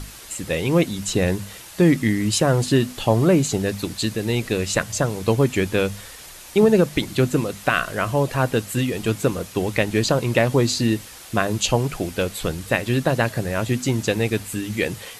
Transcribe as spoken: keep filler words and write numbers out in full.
是的，因为以前对于像是同类型的组织的那个想象，我都会觉得因为那个饼就这么大，然后它的资源就这么多，感觉上应该会是蛮冲突的存在，就是大家可能要去竞争那个资源，